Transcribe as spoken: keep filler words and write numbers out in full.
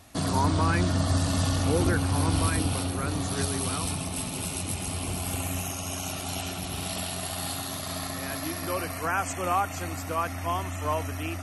Combine, older combine, but runs really well. And you can go to grasswood auctions dot com for all the details.